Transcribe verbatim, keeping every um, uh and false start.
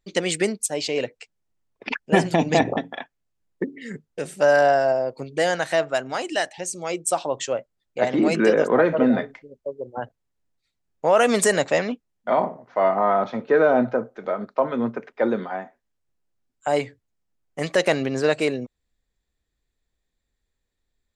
انت مش بنت هيشيلك، لازم تكون بنت. فكنت دايما اخاف بقى المعيد، لا تحس المعيد صاحبك شويه، يعني اكيد المعيد تقدر قريب تعترض عليه منك. وتهزر معاه، هو قريب من سنك فاهمني. اه، فعشان كده انت بتبقى مطمن وانت بتتكلم معاه. ايوه. انت كان بالنسبه لك ايه